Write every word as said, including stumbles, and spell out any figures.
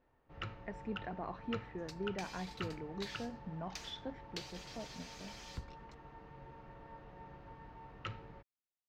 Es gibt aber auch hierfür weder archäologische noch schriftliche Zeugnisse.